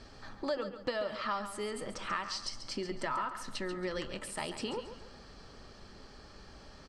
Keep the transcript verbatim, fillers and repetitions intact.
Little boat houses attached to the docks, which are really exciting.